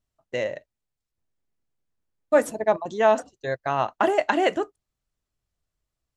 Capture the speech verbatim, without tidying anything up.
て、すごいそれが紛らわしいというか、あれあれ、ど